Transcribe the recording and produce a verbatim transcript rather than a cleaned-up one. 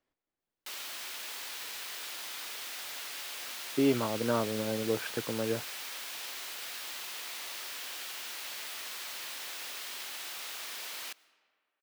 İyiyim abi, ne yapayım yani, boş takılmaca.